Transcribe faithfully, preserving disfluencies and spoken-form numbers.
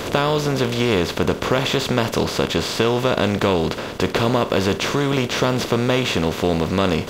thousands of years for the precious metals such as silver and gold to come up as a truly transformational form of money.